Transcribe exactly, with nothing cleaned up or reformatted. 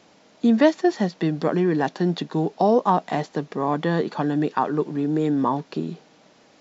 investors has been broadly reluctant to go all out as the broader economic outlook remained murky